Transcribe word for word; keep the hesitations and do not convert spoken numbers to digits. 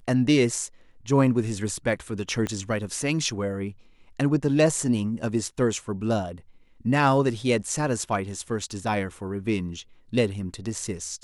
And this, joined with his respect for the church's right of sanctuary, and with the lessening of his thirst for blood, now that he had satisfied his first desire for revenge, led him to desist.